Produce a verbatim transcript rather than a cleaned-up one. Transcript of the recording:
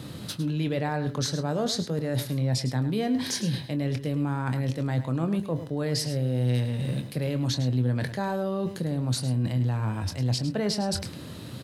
liberal conservador, se podría definir así también. Sí. En el tema, en el tema económico, pues eh, creemos en el libre mercado, creemos en, en, las, en las empresas,